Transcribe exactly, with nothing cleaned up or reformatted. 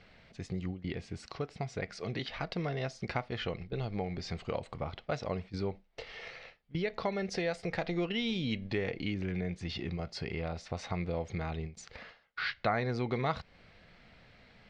Es ist Juli, es ist kurz nach sechs und ich hatte meinen ersten Kaffee schon. Bin heute Morgen ein bisschen früh aufgewacht, weiß auch nicht wieso. Wir kommen zur ersten Kategorie. Der Esel nennt sich immer zuerst. Was haben wir auf Merlins Steine so gemacht?